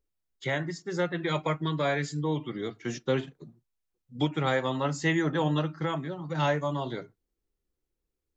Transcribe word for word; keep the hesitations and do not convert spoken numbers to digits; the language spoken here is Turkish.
Kendisi de zaten bir apartman dairesinde oturuyor. Çocukları bu tür hayvanları seviyor diye onları kıramıyor ve hayvan alıyor.